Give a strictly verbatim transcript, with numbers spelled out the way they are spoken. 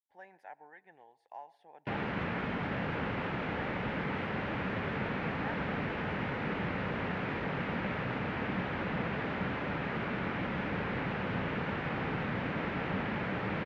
Plains Aboriginals also adopted